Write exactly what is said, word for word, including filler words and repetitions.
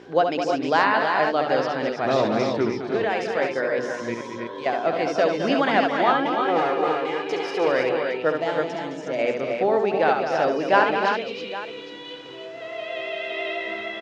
What makes you laugh? I love those kind of questions. No, me too. Good icebreakers. Yeah, okay, so we want to have one more romantic story for Valentine's Day before we go. So we got to